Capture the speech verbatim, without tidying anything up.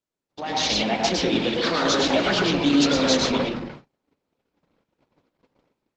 flashing and activity that occurs whenever human beings are listening.